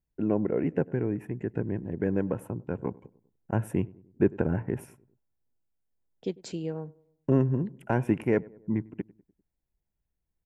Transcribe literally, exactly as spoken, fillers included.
el nombre ahorita, pero dicen que también ahí venden bastante ropa. Así, de trajes. Qué chido. Ujú. Así que mi, pri-